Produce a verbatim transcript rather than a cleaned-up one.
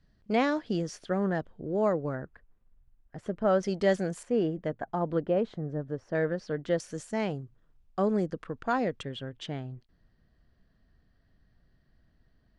Now he has thrown up war work. I suppose he doesn't see that the obligations of the service are just the same, only the proprietors are changed.